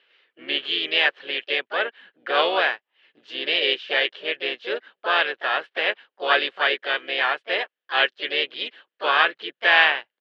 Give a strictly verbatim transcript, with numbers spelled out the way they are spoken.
मिगी इ'नें एथलीटें पर गौह् ऐ जि'नें एशियाई खेढें च भारत आस्तै क्वालीफाई करने आस्तै अड़चनें गी पार कीता ऐ।